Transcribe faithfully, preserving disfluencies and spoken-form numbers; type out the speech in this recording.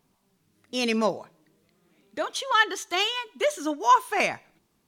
anymore. Don't you understand? This is a warfare.